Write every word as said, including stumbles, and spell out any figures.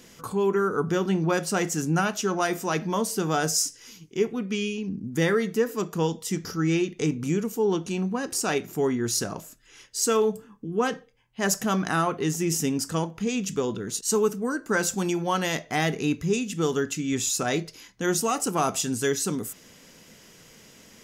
coder or building websites is not your life like most of us, it would be very difficult to create a beautiful looking website for yourself. So what has come out is these things called page builders. So with WordPress, when you want to add a page builder to your site, there's lots of options. There's some